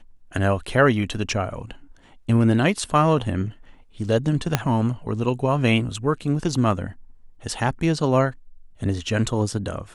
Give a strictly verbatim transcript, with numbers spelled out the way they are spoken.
and I will carry you to the child." And when the knights followed him, he led them to the home where little Gauvain was working with his mother, as happy as a lark and as gentle as a dove.